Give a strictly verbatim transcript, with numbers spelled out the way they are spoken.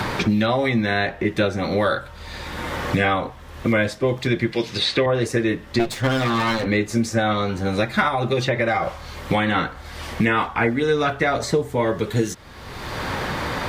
knowing that it doesn't work. Now, when I spoke to the people at the store, they said it did turn on, it made some sounds, and I was like, oh, I'll go check it out. Why not? Now, I really lucked out so far because